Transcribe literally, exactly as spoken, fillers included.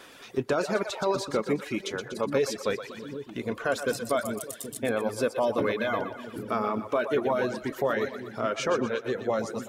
It does have a telescoping feature, so basically you can press this button and it'll zip all the way down. Um, but it was, before I uh, shortened it, it was the